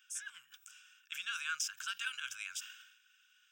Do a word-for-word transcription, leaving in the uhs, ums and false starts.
If you know the answer, because I don't know the answer.